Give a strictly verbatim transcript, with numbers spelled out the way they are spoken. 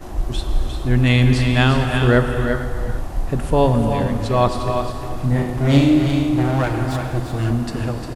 Their names, now forever, forever, had fallen there exhausted, and yet rain, no one to help.